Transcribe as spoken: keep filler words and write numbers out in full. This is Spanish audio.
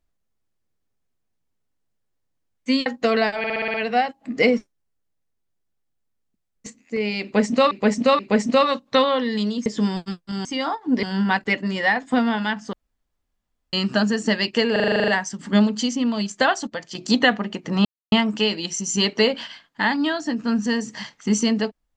Sí, cierto, la verdad, este, pues todo, pues todo, pues todo, todo el inicio de su inicio de maternidad fue mamá sola. Entonces se ve que la, la sufrió muchísimo y estaba súper chiquita porque tenían que diecisiete años, entonces sí siento